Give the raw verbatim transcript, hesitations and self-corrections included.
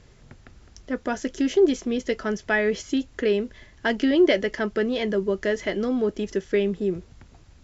The prosecution dismissed the conspiracy claim arguing that the company and the workers had no motive to frame him